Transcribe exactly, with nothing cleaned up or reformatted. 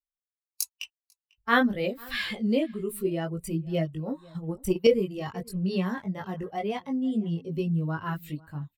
AMREF nĩ ngurubu ya gũteithia andũ, gũteithĩrĩria atumia na andũ arĩa anini thĩinĩ wa Afrika.